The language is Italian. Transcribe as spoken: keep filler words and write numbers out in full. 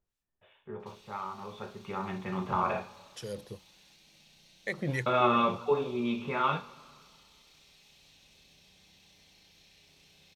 lo possiamo, lo so effettivamente notare. certo. E quindi è questo. Eh, poi che altro?